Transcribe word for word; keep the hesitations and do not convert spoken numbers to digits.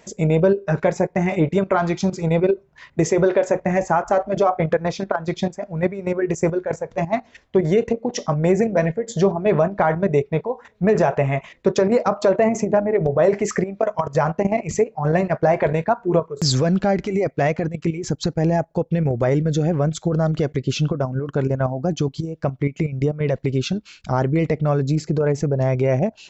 Enable कर सकते हैं, एटीएम ट्रांजेक्शन्स इनेबल डिसेबल कर सकते हैं, साथ साथ में जो आप इंटरनेशनल ट्रांजेक्शन्स हैं उन्हें भी इनेबल डिसेबल कर सकते हैं। तो ये थे कुछ अमेजिंग बेनिफिट्स जो हमें वन कार्ड में देखने को मिल जाते हैं। तो चलिए अब चलते हैं सीधा मेरे मोबाइल की स्क्रीन पर और जानते हैं इसे ऑनलाइन अप्लाई करने का पूरा प्रोसेस। वन कार्ड के लिए अप्लाई करने के लिए सबसे पहले आपको अपने मोबाइल में जो है वन स्कोर नाम की एप्लीकेशन को डाउनलोड कर लेना होगा, जो कि एक completely India made application RBL technologies के द्वारा इसे बनाया गया है।